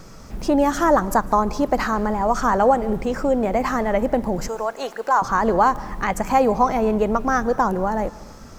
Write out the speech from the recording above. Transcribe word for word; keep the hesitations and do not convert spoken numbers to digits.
ทีนี้ค่ะหลังจากตอนที่ไปทานมาแล้วอะค่ะแล้ววันอื่นที่ขึ้นเนี่ยได้ทานอะไรที่เป็นผงชูรสอีกหรือเปล่าคะหรือว่าอาจจะแค่อยู่ห้องแอร์เย็นๆมากๆหรือเปล่าหรือว่าอะไร